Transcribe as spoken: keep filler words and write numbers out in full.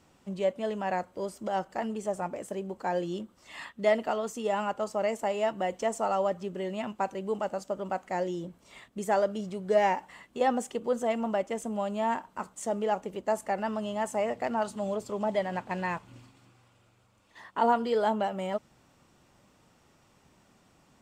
Jihadnya lima ratus, bahkan bisa sampai seribu kali. Dan kalau siang atau sore saya baca sholawat Jibrilnya empat ribu empat ratus empat puluh empat kali. Bisa lebih juga. Ya meskipun saya membaca semuanya sambil aktivitas karena mengingat saya kan harus mengurus rumah dan anak-anak. Alhamdulillah Mbak Mel.